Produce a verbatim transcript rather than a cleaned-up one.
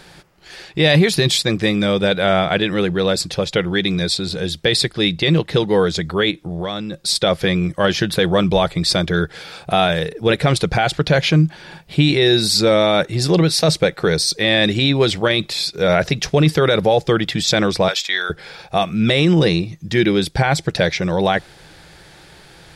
Yeah, here's the interesting thing, though, that uh, I didn't really realize until I started reading this, is, is basically Daniel Kilgore is a great run stuffing, or I should say run blocking center. Uh, when it comes to pass protection, he is uh, he's a little bit suspect, Chris, and he was ranked, uh, I think, twenty-third out of all thirty-two centers last year, uh, mainly due to his pass protection or lack